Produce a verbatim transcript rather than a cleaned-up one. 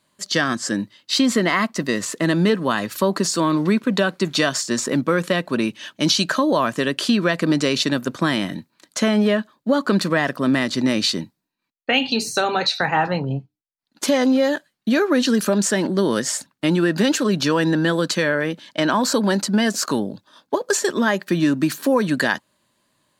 Johnson. She's an activist and a midwife focused on reproductive justice and birth equity, and she co-authored a key recommendation of the plan. Tanya, welcome to Radical Imagination. Thank you so much for having me. Tanya, you're originally from Saint Louis, and you eventually joined the military and also went to med school. What was it like for you before you got?